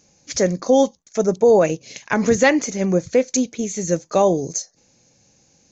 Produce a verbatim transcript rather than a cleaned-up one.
The chieftain called for the boy and presented him with fifty pieces of gold.